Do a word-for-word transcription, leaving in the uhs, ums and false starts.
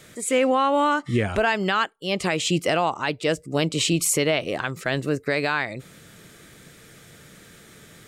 to say Wawa. Yeah. But I'm not anti-Sheetz at all. I just went to Sheetz today. I'm friends with Greg Iron.